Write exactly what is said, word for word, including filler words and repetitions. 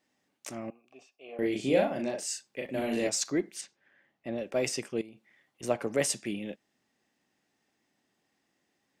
um, this area here, and that's known as our script, and it basically is like a recipe, and it